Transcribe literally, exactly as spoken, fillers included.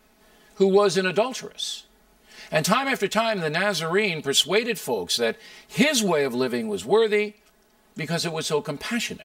who was an adulteress. And time after time, the Nazarene persuaded folks that his way of living was worthy because it was so compassionate.